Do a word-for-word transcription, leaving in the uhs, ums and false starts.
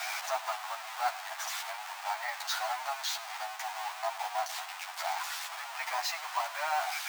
kita bantuan iuran ya, yang jumlahnya itu sekarang kan sembilan puluh enam koma satu juta, berimplikasi kepada